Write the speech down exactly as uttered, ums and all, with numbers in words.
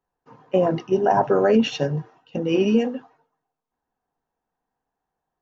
and elaboration, Canadian